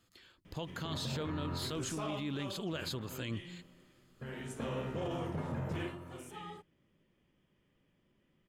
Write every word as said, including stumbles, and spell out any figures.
Podcasts, show notes, social media links, all that sort of thing. Praise the Lord.